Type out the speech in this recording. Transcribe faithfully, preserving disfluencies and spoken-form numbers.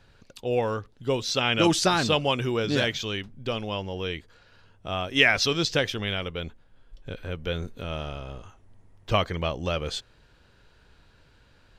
or go sign go up sign someone who has yeah. actually done well in the league. Uh, yeah, so this texter may not have been have been uh, talking about Levis.